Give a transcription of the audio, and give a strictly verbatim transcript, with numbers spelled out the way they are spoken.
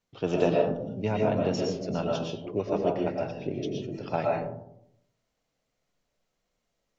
Präsident, wir haben eine disziplinarische Struktur für Fabrikate Pflegestufe drei.